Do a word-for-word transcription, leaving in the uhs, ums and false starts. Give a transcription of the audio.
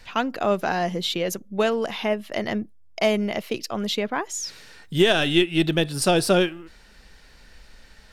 hunk of uh, his shares will have an an effect on the share price? Yeah, you, you'd imagine so. So